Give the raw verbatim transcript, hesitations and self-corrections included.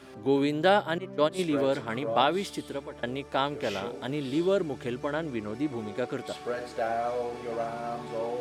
गोविंदा आनी Johnny liver हांणी बावीस चित्रपटांनी काम केलां आनी लिव्हर मुखेलपणान विनोदी भुमिका करता.